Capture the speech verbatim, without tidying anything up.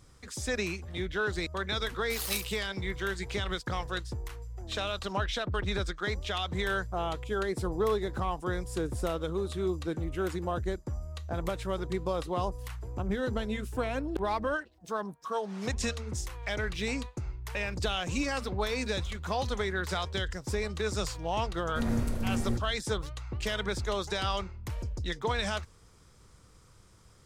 City, New Jersey, for another great N C A N New Jersey Cannabis Conference. Shout out to Mark Shepard. He does a great job here. Uh, curates a really good conference. It's uh, the who's who of the New Jersey market and a bunch of other people as well. I'm here with my new friend, Robert from Promittance Energy. And uh, he has a way that you cultivators out there can stay in business longer as the price of cannabis goes down. You're going to have